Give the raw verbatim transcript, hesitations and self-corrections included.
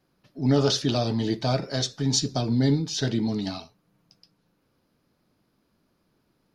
Una desfilada militar és principalment cerimonial.